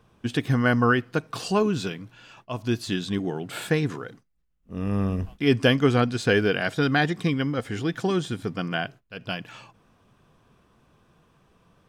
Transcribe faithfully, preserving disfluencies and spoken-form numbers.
to commemorate the closing of the Disney World favorite. Mm. It then goes on to say that after the Magic Kingdom officially closes for the night, that night,